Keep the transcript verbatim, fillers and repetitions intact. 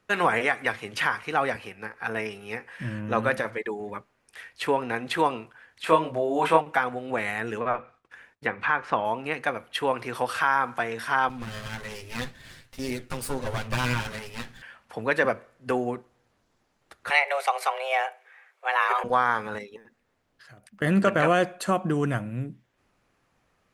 เคลื่อนไหวอยากอยากเห็นฉากที่เราอยากเห็นนะอะไรอย่างเงี้ยอืเราก็จะมไปดูแบบช่วงนั้นช่วงช่วงบู๊ช่วงกลางวงแหวนหรือว่าแบบอย่างภาคสองเนี้ยก็แบบช่วงที่เขาข้ามไปข้ามมาอะไรอย่างเงี้ยที่ต้องสู้กับวันด้าอะไรอย่างเงี้ยผมก็จะแบบดูเนี่ยดูสองสองนี้อะเวลาว่างๆอะไรอย่างเงี้ยครับเพราะฉะนั้นก็แปลว่าชอบดูหนัง